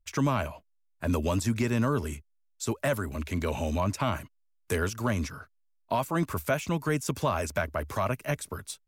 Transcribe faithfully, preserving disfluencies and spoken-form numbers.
extra mile, and the ones who get in early so everyone can go home on time. There's Grainger, offering professional-grade supplies backed by product experts